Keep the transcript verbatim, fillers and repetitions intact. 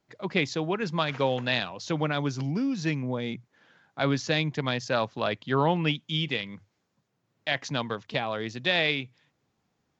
okay, so what is my goal now? So when I was losing weight, I was saying to myself, like, you're only eating X number of calories a day.